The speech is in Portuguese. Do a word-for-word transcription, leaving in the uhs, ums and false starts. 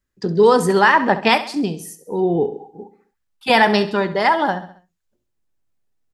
Do doze lá, da Katniss, o, que era mentor dela?